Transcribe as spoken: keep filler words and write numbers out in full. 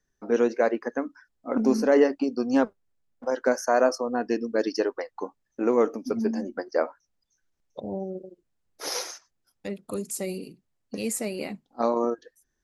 बेरोजगारी खत्म। और हम्म। दूसरा यह कि दुनिया भर का सारा सोना दे दूंगा रिजर्व बैंक को, लो और तुम सबसे हम्म। धनी बन जाओ। ओ, बिल्कुल सही। ये सही है। और